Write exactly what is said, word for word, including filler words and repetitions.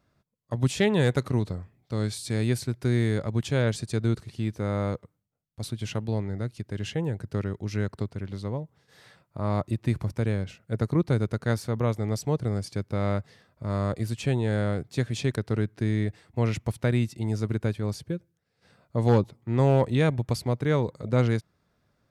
Обучение — это круто. То есть если ты обучаешься, тебе дают какие-то, по сути, шаблонные, да, какие-то решения, которые уже кто-то реализовал, и ты их повторяешь. Это круто, это такая своеобразная насмотренность, это изучение тех вещей, которые ты можешь повторить и не изобретать велосипед. Вот. Но я бы посмотрел, даже если